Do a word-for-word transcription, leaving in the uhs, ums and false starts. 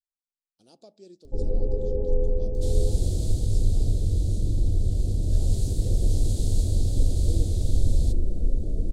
A na papieri to vyzeralo tak, že dokonalo.